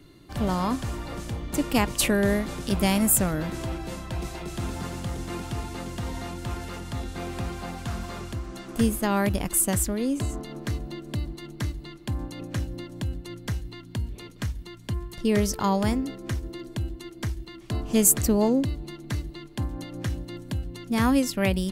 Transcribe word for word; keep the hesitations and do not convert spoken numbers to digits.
Claw to capture a dinosaur. These are the accessories. Here's Owen, his tool. Now he's ready